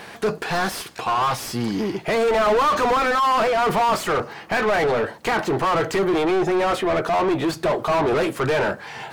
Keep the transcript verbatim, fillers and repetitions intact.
The Pest Posse. Hey, now, welcome one and all. Hey, I'm Foster, Head Wrangler, Captain Productivity, and anything else you want to call me, just don't call me late for dinner.